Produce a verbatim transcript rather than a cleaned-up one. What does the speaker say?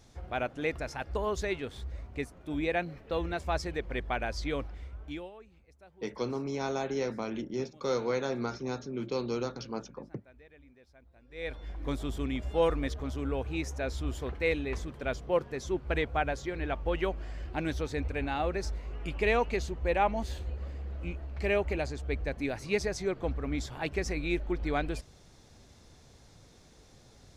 para atletas, a todos ellos que tuvieran todas unas fases de preparación. Y hoy ekonomialariek baliezko egoera imaginatzen dute ondoruak asmatzeko. Con sus uniformes, con sus lojistas, sus hoteles, su transporte, su preparación, el apoyo a nuestros entrenadores, y creo que superamos y creo que las expectativas, y ese ha sido el compromiso. Hay que seguir cultivando